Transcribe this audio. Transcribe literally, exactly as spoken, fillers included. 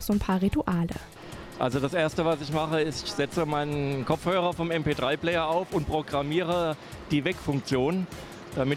so ein paar Rituale. Also das Erste, was ich mache, ist, ich setze meinen Kopfhörer vom M P drei Player auf und programmiere die Wegfunktion, damit